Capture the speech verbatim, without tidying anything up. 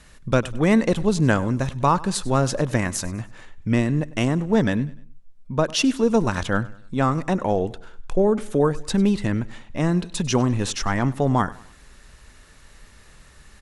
But when it was known that Bacchus was advancing, men and women, but chiefly the latter, young and old, poured forth to meet him and to join his triumphal march.